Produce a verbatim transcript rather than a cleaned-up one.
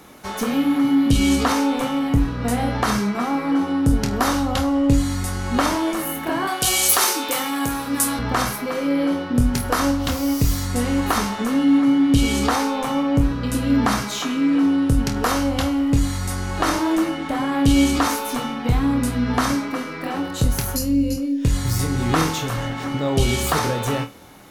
На улице бродя,